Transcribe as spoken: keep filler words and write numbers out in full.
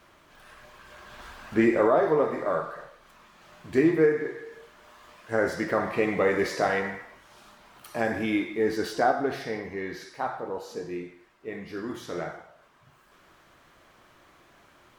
The arrival of the ark. David has become king by this time, and he is establishing his capital city in Jerusalem.